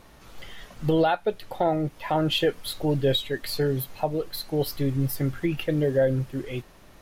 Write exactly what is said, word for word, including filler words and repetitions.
The Laputacong Township School District serves public school students in pre-kindergarten through eighth grade.